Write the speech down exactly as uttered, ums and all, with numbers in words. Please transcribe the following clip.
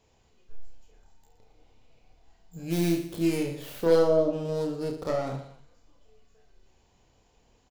вики шоу музыка